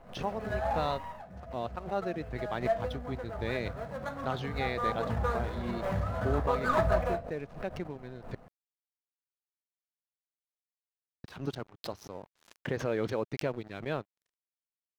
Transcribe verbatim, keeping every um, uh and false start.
처음이니까 어, 상사들이 되게 많이 봐주고 있는데 나중에 내가 정말 이 보호막이 끝났을 때를 생각해보면 잠도 잘 못 잤어. 그래서 요새 어떻게 하고 있냐면